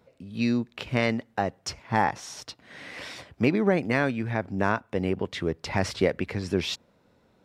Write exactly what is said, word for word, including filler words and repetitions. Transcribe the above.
you can attest. Maybe right now you have not been able to attest yet because there's